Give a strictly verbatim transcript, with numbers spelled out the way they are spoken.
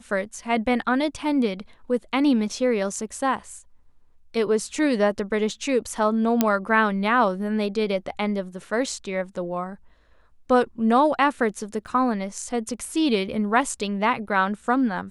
efforts had been unattended with any material success. It was true that the British troops held no more ground now than they did at the end of the first year of the war, but no efforts of the colonists had succeeded in wresting that ground from them.